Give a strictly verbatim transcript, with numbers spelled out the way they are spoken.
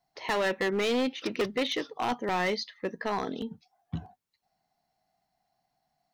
however, managed to get Bishop authorized for the colony.